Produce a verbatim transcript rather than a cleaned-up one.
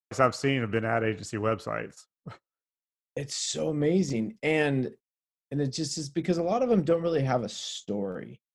I've seen have been ad agency websites. It's so amazing. And, and it just is because a lot of them don't really have a story.